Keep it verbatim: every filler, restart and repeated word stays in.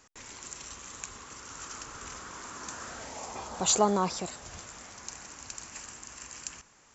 пошла нахер